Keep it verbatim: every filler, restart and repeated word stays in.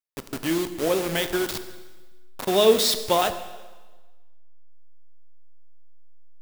the Purdue Boilermakers. Close, but